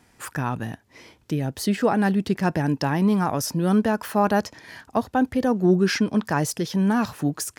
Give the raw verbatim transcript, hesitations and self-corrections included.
Aufgabe. Der Psychoanalytiker Bernd Deininger aus Nürnberg fordert, auch beim pädagogischen und geistlichen Nachwuchs